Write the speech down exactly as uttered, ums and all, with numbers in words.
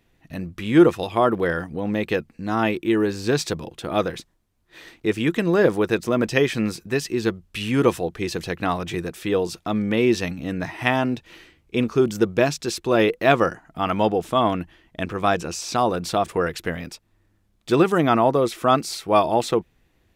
and beautiful hardware will make it nigh irresistible to others. If you can live with its limitations, this is a beautiful piece of technology that feels amazing in the hand, includes the best display ever on a mobile phone, and provides a solid software experience. Delivering on all those fronts while also